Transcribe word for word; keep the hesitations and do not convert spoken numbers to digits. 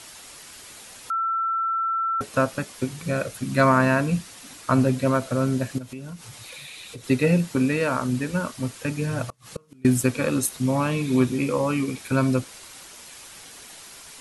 بتاعتك في الج- في الجامعة يعني، عندك جامعة حلوان اللي احنا فيها. اتجاه الكلية عندنا متجهة أكتر للذكاء الاصطناعي وال إيه آي والكلام ده.